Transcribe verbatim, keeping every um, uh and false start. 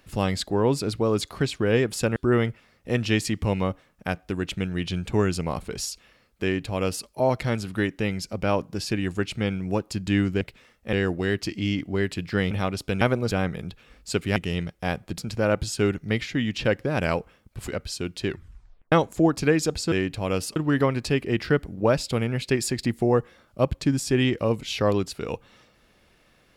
Flying Squirrels, as well as Chris Ray of Center Brewing and J C Poma at the Richmond Region Tourism Office. They taught us all kinds of great things about the city of Richmond, what to do there, where to eat, where to drink, how to spend Haven't listened to Diamond. So if you have a game at the to that episode, make sure you check that out before episode two. Now, for today's episode, they taught us we're going to take a trip west on Interstate sixty-four up to the city of Charlottesville.